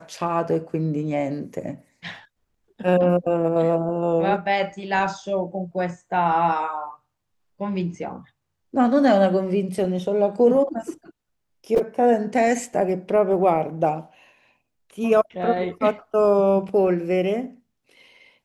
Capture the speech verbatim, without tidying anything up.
acciato e quindi niente. Eh, Vabbè, ti lascio con questa convinzione. no, non è una convinzione, c'ho la corona schioccata in testa che proprio, guarda, ti ho Ok. proprio fatto polvere.